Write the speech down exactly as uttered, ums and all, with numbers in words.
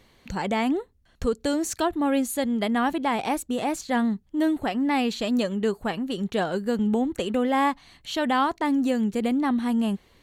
thỏa đáng. Thủ tướng Scott Morrison đã nói với đài ét bê ét rằng ngân khoản này sẽ nhận được khoản viện trợ gần bốn tỷ đô la, sau đó tăng dần cho đến năm hai nghìn